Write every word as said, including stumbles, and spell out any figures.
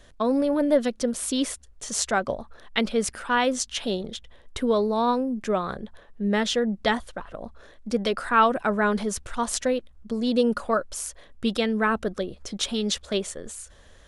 Only when the victim ceased to struggle and his cries changed to a long-drawn, measured death rattle did the crowd around his prostrate, bleeding corpse begin rapidly to change places.